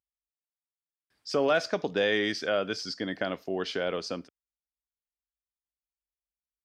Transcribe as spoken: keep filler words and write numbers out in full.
So the last couple days, uh, this is going to kind of foreshadow something